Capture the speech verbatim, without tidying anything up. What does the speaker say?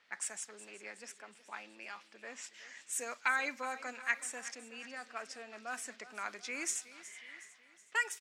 Accessible Media. Just come find me after this. So I work on access to media, culture, and immersive technologies. Thanks.